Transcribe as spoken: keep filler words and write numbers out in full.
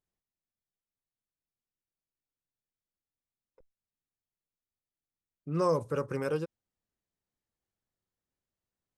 No, pero primero yo...